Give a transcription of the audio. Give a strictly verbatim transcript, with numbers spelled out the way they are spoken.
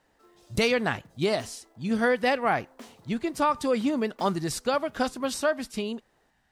Day or night. Yes, you heard that right. You can talk to a human on the Discover customer service team